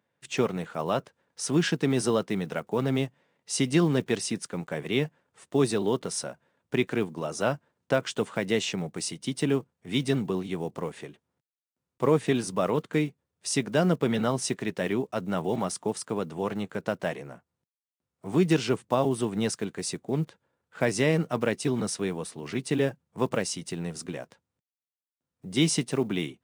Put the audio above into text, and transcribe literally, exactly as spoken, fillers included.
в черный халат с вышитыми золотыми драконами, сидел на персидском ковре в позе лотоса, прикрыв глаза, так что входящему посетителю виден был его профиль. Профиль с бородкой всегда напоминал секретарю одного московского дворника-татарина. Выдержав паузу в несколько секунд, хозяин обратил на своего служителя вопросительный взгляд. «Десять рублей»,